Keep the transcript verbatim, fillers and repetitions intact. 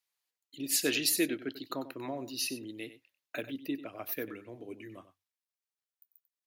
Il s'agissait de petits campements disséminés, habités par un faible nombre d'humains.